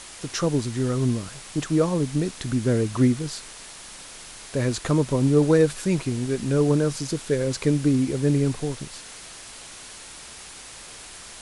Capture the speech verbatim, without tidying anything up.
the troubles of your own life, which we all admit to be very grievous. There has come upon you a way of thinking that no one else's affairs can be of any importance.